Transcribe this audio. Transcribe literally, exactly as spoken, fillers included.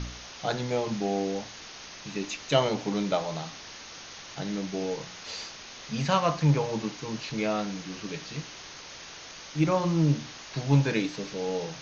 아니면 뭐 이제 직장을 고른다거나 아니면 뭐 이사 같은 경우도 좀 중요한 요소겠지? 이런 부분들에 있어서